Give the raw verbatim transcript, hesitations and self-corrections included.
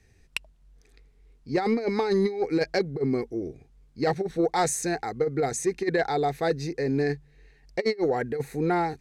Yame manyo le egbe me o, yaƒoƒo asẽ abe blaasieke ɖe alafa dzi ene, eye wòaɖe fu na